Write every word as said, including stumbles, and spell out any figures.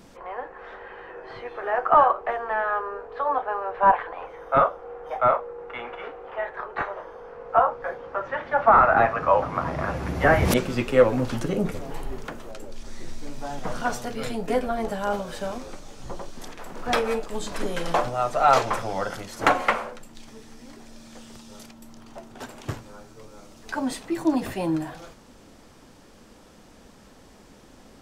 Superleuk. Oh, en um, zondag wil mijn vader gaan eten. Oh? Ja. Oh, kinky. Je krijgt het goed van hem. Oh, wat zegt jouw vader eigenlijk over mij? Jij en ik eens een keer wat moeten drinken. Gast, heb je geen deadline te halen of zo? Hoe kan je weer niet concentreren? Een late avond geworden gisteren. Ik kan mijn spiegel niet vinden.